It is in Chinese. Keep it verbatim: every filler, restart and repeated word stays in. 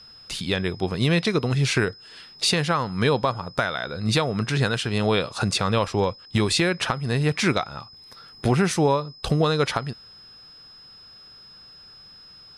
体验这个部分，因为这个东西是线上没有办法带来的。你像我们之前的视频，我也很强调说，有些产品的一些质感啊，不是说通过那个产品